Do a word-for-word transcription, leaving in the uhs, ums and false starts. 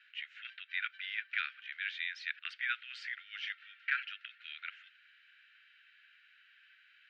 de fototerapia, carro de emergência, aspirador cirúrgico, cardiotocógrafo.